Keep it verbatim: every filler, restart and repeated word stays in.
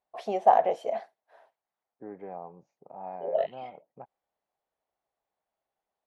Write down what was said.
披萨这些。是这样子，哎，那那。